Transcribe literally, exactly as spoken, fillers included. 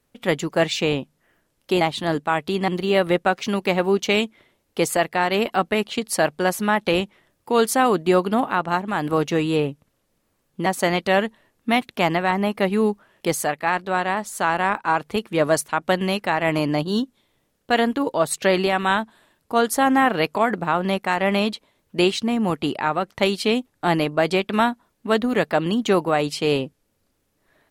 રજૂ કરશે કે નેશનલ પાર્ટીના કેન્દ્રીય વિપક્ષનું કહેવું છે કે સરકારે અપેક્ષિત સરપ્લસ માટે કોલસા ઉદ્યોગનો આભાર માનવો જોઈએ. ના સેનેટર મેટ કેનવાને કહ્યું કે સરકાર દ્વારા સારા આર્થિક વ્યવસ્થાપનને કારણે નહીં, પરંતુ ઓસ્ટ્રેલિયામાં કોલસાના રેકોર્ડ ભાવને કારણે જ દેશને મોટી આવક થઈ છે અને બજેટમાં વધુ રકમની જોગવાઈ છે.